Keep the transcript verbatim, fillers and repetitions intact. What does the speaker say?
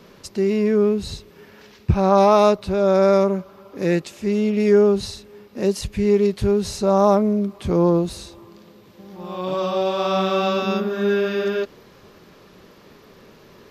Deus, Pater et Filius et Spiritus Sanctus. Amen.